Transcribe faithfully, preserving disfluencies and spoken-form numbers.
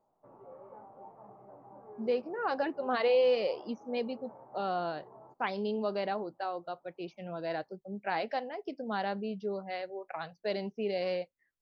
देखना अगर तुम्हारे इसमें भी कुछ साइनिंग वगैरह होता होगा, पटिशन वगैरह, तो तुम ट्राई करना कि तुम्हारा भी जो है वो ट्रांसपेरेंसी रहे,